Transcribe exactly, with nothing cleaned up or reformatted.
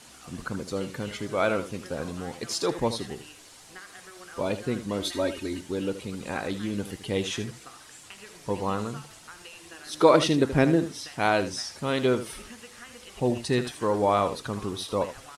and become its own country, but I don't think that anymore. It's still possible, but I think most likely we're looking at a unification of Ireland. Scottish independence has kind of halted for a while. It's come to a stop.